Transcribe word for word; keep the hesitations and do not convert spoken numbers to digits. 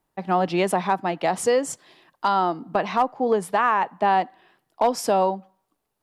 technology is. I have my guesses. Um, but how cool is that, that also